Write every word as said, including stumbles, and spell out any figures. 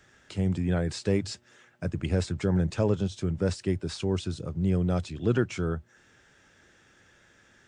came to the United States at the behest of German intelligence to investigate the sources of neo-Nazi literature.